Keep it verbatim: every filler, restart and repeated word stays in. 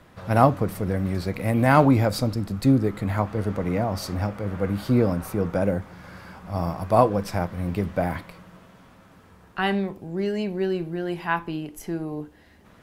an output for their music, and now we have something to do that can help everybody else and help everybody heal and feel better uh, about what's happening and give back. I'm really, really, really happy to